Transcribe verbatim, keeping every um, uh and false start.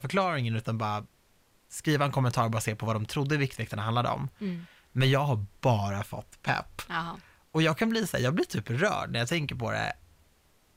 förklaringen utan bara skriva en kommentar och bara se på vad de trodde viktväktarna handlade om. Mm. Men jag har bara fått pepp. Aha. Och jag kan bli så här, jag blir typ rörd när jag tänker på det.